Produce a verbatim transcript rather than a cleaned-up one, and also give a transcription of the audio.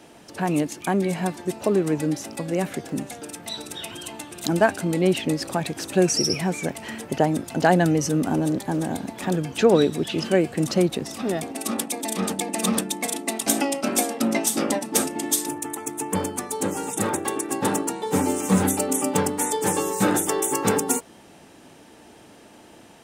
Spaniards, and you have the polyrhythms of the Africans. And that combination is quite explosive. It has a, a, dy a dynamism and, an, and a kind of joy which is very contagious. Yeah.